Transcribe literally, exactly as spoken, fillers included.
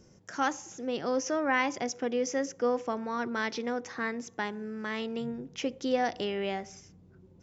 Costs may also rise as producers go for more marginal tonnes by mining trickier areas